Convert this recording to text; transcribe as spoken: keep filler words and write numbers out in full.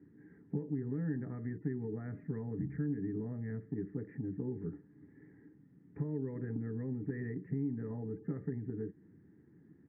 What we learned, obviously, will last for all of eternity, long after the affliction is over. Paul wrote in Romans eight eighteen that all the sufferings that